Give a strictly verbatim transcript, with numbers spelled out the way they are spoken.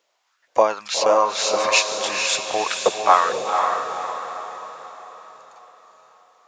by themselves sufficient to support a baron.